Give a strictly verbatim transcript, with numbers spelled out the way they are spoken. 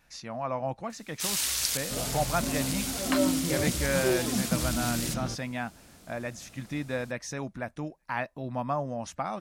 Alors, on croit que c'est quelque chose qui se fait. On comprend très bien qu'avec euh, les intervenants, les enseignants, euh, la difficulté de, d'accès au plateau à, au moment où on se parle,